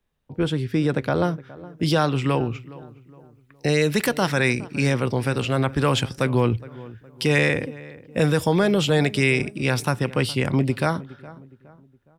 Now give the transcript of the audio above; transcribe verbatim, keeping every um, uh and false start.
ο οποίος έχει φύγει για τα καλά ή για άλλους λόγους. Ε, δεν κατάφερε η Everton φέτος να αναπληρώσει αυτά τα γκολ και ενδεχομένως να είναι και η αστάθεια που έχει αμυντικά